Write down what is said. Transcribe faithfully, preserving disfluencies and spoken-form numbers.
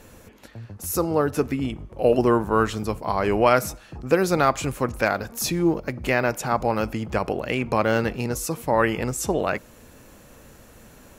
Similar to the older versions of iOS, there's an option for that too. Again, I tap on the double A button in Safari and select